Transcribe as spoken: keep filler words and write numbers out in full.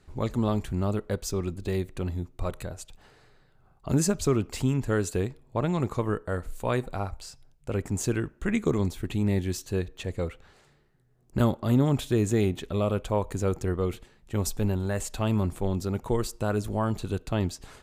Welcome along to another episode of the Dave Donahue podcast. On this episode of Teen Thursday, what I'm going to cover are five apps that I consider pretty good ones for teenagers to check out. Now, I know in today's age, a lot of talk is out there about, you know, spending less time on phones, and of course that is warranted at times.